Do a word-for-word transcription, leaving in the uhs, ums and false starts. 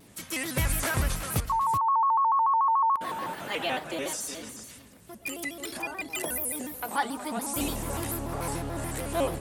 I got this. I'm hot, you couldn't see.